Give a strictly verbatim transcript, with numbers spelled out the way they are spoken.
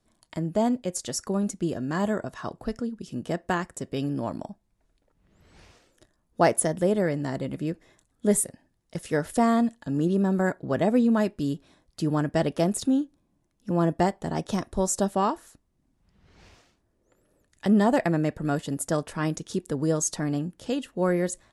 And then it's just going to be a matter of how quickly we can get back to being normal. White said later in that interview, "Listen, if you're a fan, a media member, whatever you might be, do you want to bet against me? You want to bet that I can't pull stuff off?" Another M M A promotion still trying to keep the wheels turning, Cage Warriors,